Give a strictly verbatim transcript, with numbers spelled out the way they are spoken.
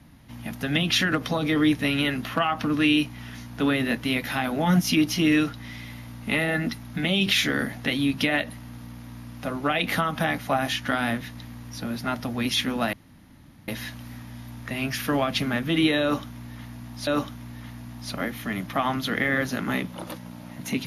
You have to make sure to plug everything in properly the way that the Akai wants you to, and make sure that you get the right compact flash drive so as not to waste your life. Thanks for watching my video. So, sorry for any problems or errors that might take